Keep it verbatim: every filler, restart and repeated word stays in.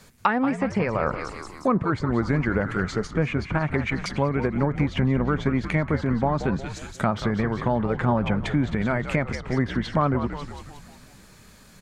I'm Lisa Taylor. One person was injured after a suspicious package exploded at Northeastern University's campus in Boston. Cops say they were called to the college on Tuesday night. Campus police responded with